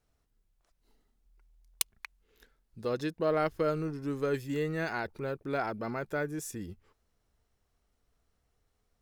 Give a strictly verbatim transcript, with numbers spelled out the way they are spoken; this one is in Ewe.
Dɔdzikpɔla ƒe nuɖuɖu vevie nye akple kple agbamatadi si